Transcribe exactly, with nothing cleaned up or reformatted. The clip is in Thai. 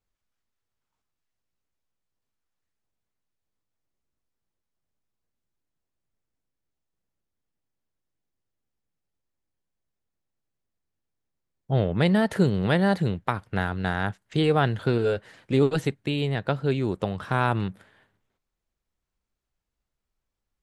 โอ้ไม่น่าถึงไม่น่าถึงปากน้ำนะพี่วันคือริเวอร์ซิตี้เนี่ยก็คืออยู่ตรงข้าม